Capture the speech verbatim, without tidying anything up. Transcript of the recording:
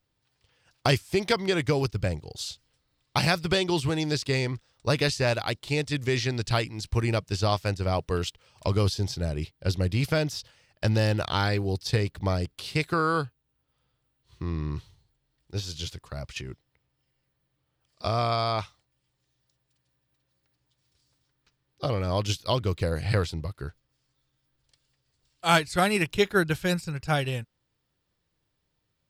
I think I'm going to go with the Bengals. I have the Bengals winning this game. Like I said, I can't envision the Titans putting up this offensive outburst. I'll go Cincinnati as my defense, and then I will take my kicker. Hmm. This is just a crapshoot. Uh, I don't know. I'll just I'll go Harrison Butker. All right, so I need a kicker, a defense, and a tight end.